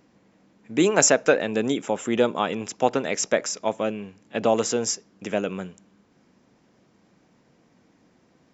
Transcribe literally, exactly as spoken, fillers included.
being accepted and the need for freedom are important aspects of an adolescent's development